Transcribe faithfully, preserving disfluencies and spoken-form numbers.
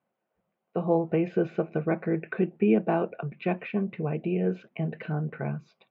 The whole basis of the record could be about objection to ideas and contrast.